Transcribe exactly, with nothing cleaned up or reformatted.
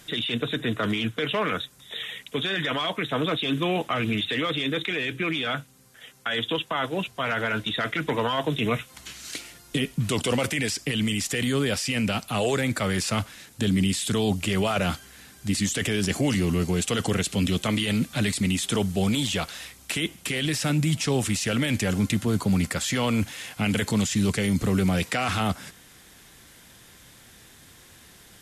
seiscientas setenta mil personas. Entonces el llamado que estamos haciendo al Ministerio de Hacienda es que le dé prioridad a estos pagos para garantizar que el programa va a continuar. Eh, doctor Martínez, el Ministerio de Hacienda, ahora en cabeza del ministro Guevara, dice usted que desde julio, luego esto le correspondió también al exministro Bonilla. ¿Qué, qué les han dicho oficialmente? ¿Algún tipo de comunicación? ¿Han reconocido que hay un problema de caja?